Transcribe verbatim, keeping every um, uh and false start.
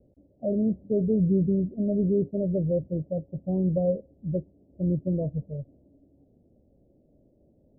Administrative duties and navigation of the vessels are performed by the commissioned officers.